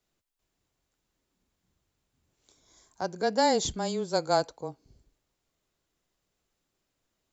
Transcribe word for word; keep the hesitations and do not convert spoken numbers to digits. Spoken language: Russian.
отгадаешь мою загадку